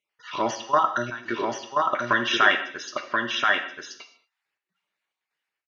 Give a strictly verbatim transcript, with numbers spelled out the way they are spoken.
François, a François, a French scientist, a French scientist.